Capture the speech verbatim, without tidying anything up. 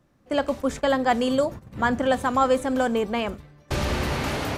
రైతులకు పుష్కలంగా నీళ్లు, మంత్రుల సమావేశంలో నిర్ణయం.